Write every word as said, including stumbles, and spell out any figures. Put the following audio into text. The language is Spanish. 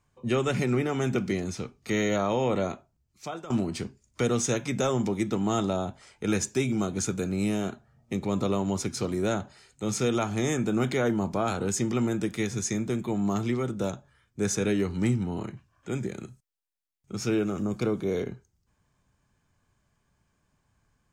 Yo de- genuinamente pienso que ahora falta mucho, pero se ha quitado un poquito más la, el estigma que se tenía en cuanto a la homosexualidad. Entonces la gente no es que hay más pájaros, es simplemente que se sienten con más libertad de ser ellos mismos hoy. ¿Tú entiendes? Entonces yo no, no creo que...